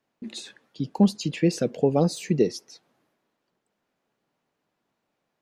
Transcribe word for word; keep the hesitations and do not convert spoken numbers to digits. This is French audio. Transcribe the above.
qui constituait sa province sud-est.